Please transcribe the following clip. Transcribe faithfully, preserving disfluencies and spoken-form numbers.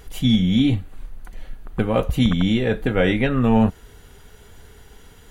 ti. Det var ti etter veien, og